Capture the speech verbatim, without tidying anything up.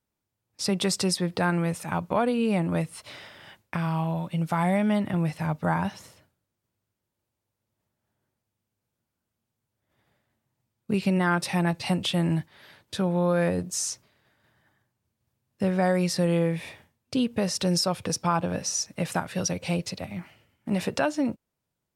So just as we've done with our body and with our environment and with our breath, we can now turn attention towards the very sort of deepest and softest part of us, if that feels okay today. And if it doesn't,